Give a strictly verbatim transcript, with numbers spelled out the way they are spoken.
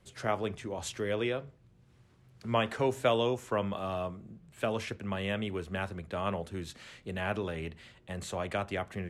traveling to Australia. My co-fellow from um, fellowship in Miami was Matthew McDonald, who's in Adelaide, and so I got the opportunity